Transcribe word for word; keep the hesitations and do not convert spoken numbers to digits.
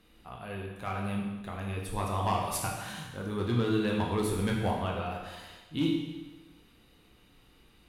啊，还讲了眼讲了眼粗话脏话咾啥，呃，对搿段物事辣网高头传了蛮广个，对伐？伊